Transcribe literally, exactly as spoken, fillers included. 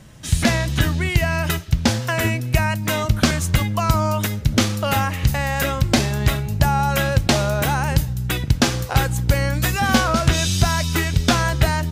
Santeria, I ain't got no crystal ball. I had a million dollars, but I'd, I'd spend it all if I could find that